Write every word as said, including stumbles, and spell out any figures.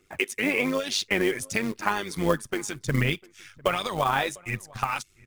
it's in English and it's ten times more expensive to make, but otherwise it's cost